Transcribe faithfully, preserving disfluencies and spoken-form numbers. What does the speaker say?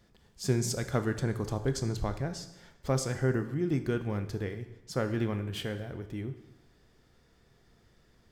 since I cover technical topics on this podcast. Plus, I heard a really good one today, so I really wanted to share that with you.